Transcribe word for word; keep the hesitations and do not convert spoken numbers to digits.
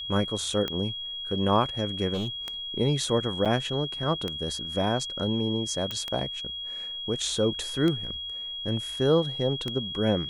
Michael certainly could not have given any sort of rational account of this vast, unmeaning satisfaction which soaked through him and filled him to the brim.